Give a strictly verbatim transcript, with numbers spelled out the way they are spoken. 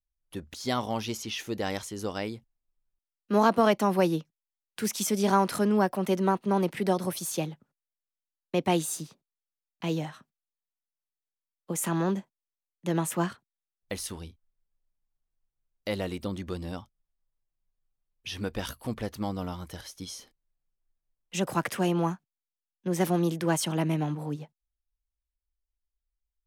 de bien ranger ses cheveux derrière ses oreilles. Mon rapport est envoyé. Tout ce qui se dira entre nous à compter de maintenant n'est plus d'ordre officiel. Mais pas ici. Ailleurs. Au Saint-Monde, demain soir. Elle sourit. Elle a les dents du bonheur. Je me perds complètement dans leur interstice. Je crois que toi et moi, nous avons mis le doigt sur la même embrouille.